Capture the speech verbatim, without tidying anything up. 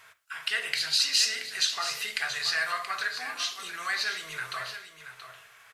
Aquest exercici es qualifica de zero a quatre punts i no és eliminatori.